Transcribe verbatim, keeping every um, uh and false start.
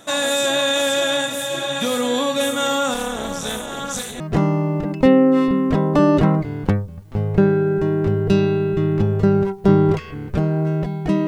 دروغ محض.